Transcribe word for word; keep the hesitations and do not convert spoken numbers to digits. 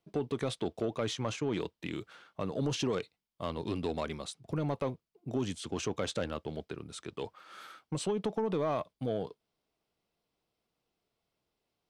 ポッドキャストを公開しましょうよっていう、あの、面白い、あの、運動もあります。これはまた後日ご紹介したいなと思ってるんですけど、まあ、そういうところではもう、